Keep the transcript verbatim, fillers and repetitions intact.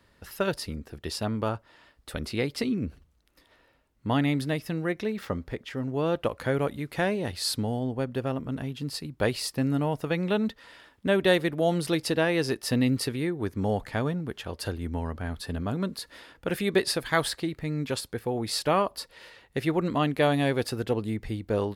the thirteenth of December twenty eighteen. My name's Nathan Wrigley from picture and word dot co dot U K, a small web development agency based in the north of England. No David Wormsley today, as it's an interview with Moore Cohen, which I'll tell you more about in a moment. But a few bits of housekeeping just before we start. If you wouldn't mind going over to the W P Build